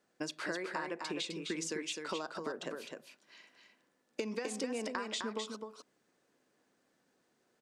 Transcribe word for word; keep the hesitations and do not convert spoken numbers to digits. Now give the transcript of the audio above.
as Prairie Adaptation, Adaptation Research, Research Collaborative. Collaborative. Investing, Investing in actionable, in actionable